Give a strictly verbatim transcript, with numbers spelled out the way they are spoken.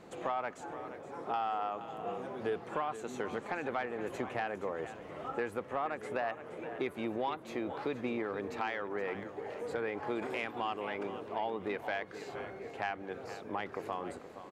Products, uh, the processors are kind of divided into two categories. There's the products that, if you want to, could be your entire rig. So they include amp modeling, all of the effects, cabinets, microphones.